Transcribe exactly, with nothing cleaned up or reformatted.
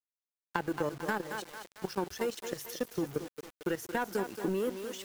Aby go odnaleźć, muszą przejść przez trzy próby, które sprawdzą ich umiejętność